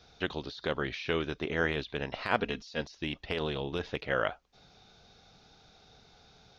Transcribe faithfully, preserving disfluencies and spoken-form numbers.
Geological discoveries show that the area has been inhabited since the Paleolithic era.